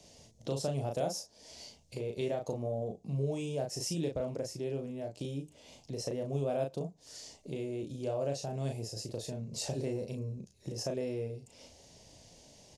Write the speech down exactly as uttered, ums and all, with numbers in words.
dos años atrás, eh, era como muy accesible para un brasilero venir aquí, le salía muy barato, eh, y ahora ya no es esa situación, ya le, en, le sale